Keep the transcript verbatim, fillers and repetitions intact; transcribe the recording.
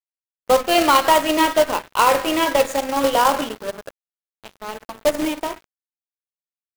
ભક્તોએ માતાજીના તથા આરતીના દર્શનનો લાભ લીધો હતો. પંકજ મહેતા